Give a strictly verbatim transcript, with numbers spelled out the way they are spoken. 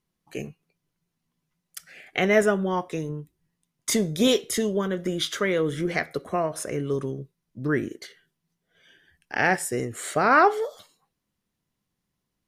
walking. And as I'm walking, to get to one of these trails, you have to cross a little bridge. I said, Father,